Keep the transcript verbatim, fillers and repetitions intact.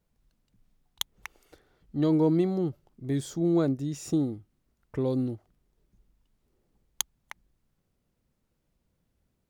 Nyɔngɔ mimu besu wandi si klɔnu.